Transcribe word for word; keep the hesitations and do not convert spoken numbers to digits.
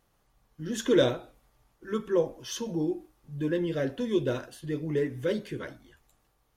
Jusque-là, le plan Chōgo de l'amiral Toyoda se déroulait vaille que vaille.